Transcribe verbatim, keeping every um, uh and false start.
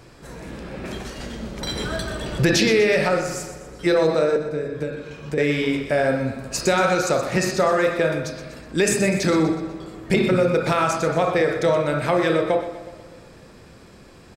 The G A A has, you know, the, the, the, the um, status of historic, and listening to people in the past and what they have done and how you look up